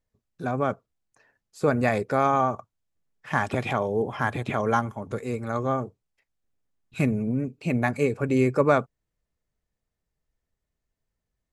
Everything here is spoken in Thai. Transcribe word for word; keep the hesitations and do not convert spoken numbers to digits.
แล้วแบบส่วนใหญ่ก็หาแถวแถวหาแถวแถวรังของตัวเองแล้วก็เห็นเห็นนางเอกพอดีก็แบบ